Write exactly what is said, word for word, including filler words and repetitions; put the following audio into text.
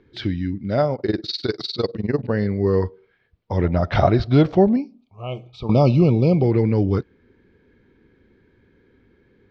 to you, now it sets up in your brain, well, are the narcotics good for me? Right. So now you in limbo, don't know what